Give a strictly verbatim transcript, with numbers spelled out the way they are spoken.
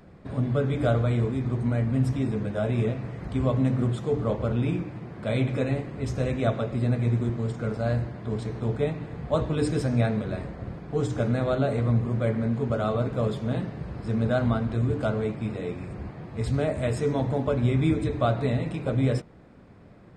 उन पर भी कार्रवाई होगी। ग्रुप मैनेजमेंट्स की जिम्मेदारी है कि वो अपने ग्रुप्स को प्रॉपरली गाइड करें, इस तरह की आपत्तिजनक यदि कोई पोस्ट करता है तो उसे टोकें और पुलिस के संज्ञान में लाएं। पोस्ट करने वाला एवं ग्रुप एडमिन को बराबर का उसमें जिम्मेदार मानते हुए कार्रवाई की जाएगी। इसमें ऐसे मौकों पर यह भी उचित पाते हैं कि कभी